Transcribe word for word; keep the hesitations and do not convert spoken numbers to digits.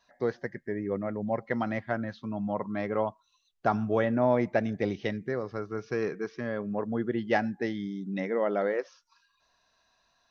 todo este que te digo, ¿no? El humor que manejan es un humor negro tan bueno y tan inteligente, o sea, es de ese, de ese humor muy brillante y negro a la vez,